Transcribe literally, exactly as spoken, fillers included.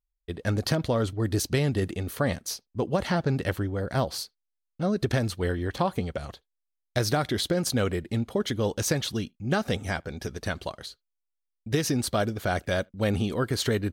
And the Templars were disbanded in France. But what happened everywhere else? Well, it depends where you're talking about. As Doctor Spence noted, in Portugal, essentially nothing happened to the Templars. This in spite of the fact that, when he orchestrated